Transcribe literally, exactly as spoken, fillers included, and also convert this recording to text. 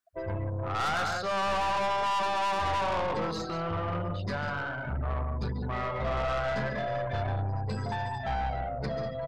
I saw the sunshine on my life.